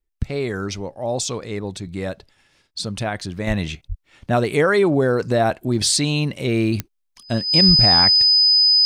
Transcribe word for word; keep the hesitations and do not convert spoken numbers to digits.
payers were also able to get some tax advantage. Now, the area where that we've seen a an impact